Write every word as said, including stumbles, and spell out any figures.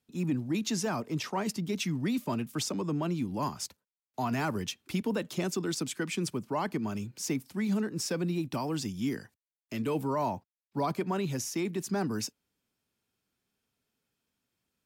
even reaches out and tries to get you refunded for some of the money you lost. On average, people that cancel their subscriptions with Rocket Money save three hundred seventy-eight dollars a year. And overall, Rocket Money has saved its members